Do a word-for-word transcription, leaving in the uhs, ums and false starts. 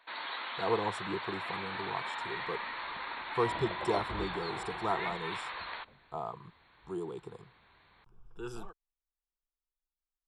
That would also be a pretty fun one to watch too, but first pick definitely goes to Flatliners, um, Reawakening. This is